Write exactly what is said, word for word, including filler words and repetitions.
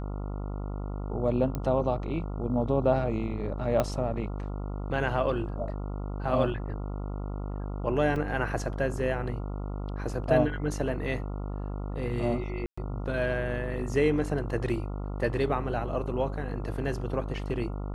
ولا انت وضعك ايه والموضوع ده هي... هيأثر عليك. ما انا هقول لك هقول اه لك أنا. والله انا انا حسبتها ازاي يعني. حسبتها ان اه انا مثلا ايه, اه إيه ب... زي مثلا تدريب تدريب عملي على ارض الواقع. انت في ناس بتروح تشتري